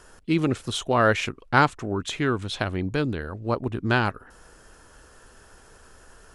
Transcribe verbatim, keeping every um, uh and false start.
Even if the squire should afterwards hear of his having been there, what would it matter?